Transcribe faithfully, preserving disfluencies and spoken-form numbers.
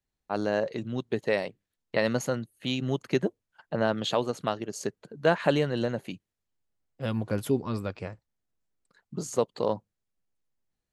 على المود بتاعي. يعني مثلا في مود كده انا مش عاوز اسمع غير الست، ده حاليا اللي انا فيه. ام كلثوم قصدك يعني؟ بالظبط اه.